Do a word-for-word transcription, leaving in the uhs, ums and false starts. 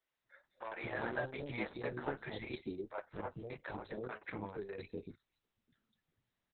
Mariana begins the conversation, but from without control.